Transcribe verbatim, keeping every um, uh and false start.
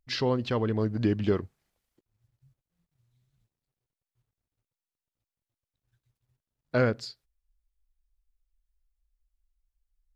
Şu olan iki havalimanıydı diyebiliyorum. Evet.